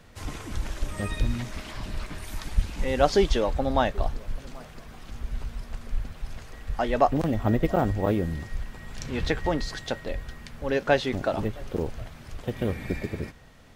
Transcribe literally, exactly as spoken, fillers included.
やってんな。えー、ラスイチはこの前か。あ、やば。今ね、はめてからの方がいいよね。いや、チェックポイント作っちゃって。俺回収行くから。で、ちょっと、ちゃっちゃと作ってくる。